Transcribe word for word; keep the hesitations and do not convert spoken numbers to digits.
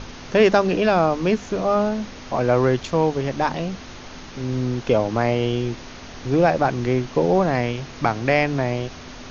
Thế thì tao nghĩ là mix giữa gọi là retro với hiện đại ấy. Ừm, kiểu mày giữ lại bàn ghế gỗ này, bảng đen này,